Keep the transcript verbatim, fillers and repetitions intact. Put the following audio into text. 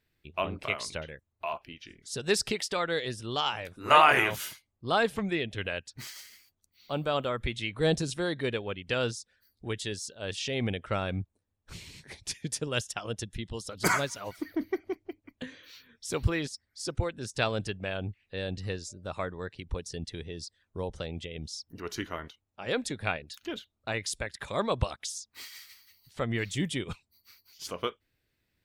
on Kickstarter. R P G. So this Kickstarter is live. Live. Right now, live from the internet. Unbound R P G. Grant is very good at what he does, which is a shame and a crime to, to less talented people such as myself. So please support this talented man and his the hard work he puts into his role-playing games. You are too kind. I am too kind. Good. I expect karma bucks from your juju. Stop it.